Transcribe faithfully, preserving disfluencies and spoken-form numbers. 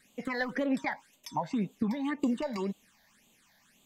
लवकर विचार. मावशी तुम्ही ह्या तुमच्या लोन